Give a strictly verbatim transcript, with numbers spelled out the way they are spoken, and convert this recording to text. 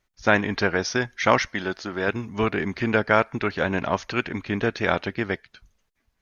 Sein Interesse, Schauspieler zu werden, wurde im Kindergarten durch einen Auftritt im Kindertheater geweckt.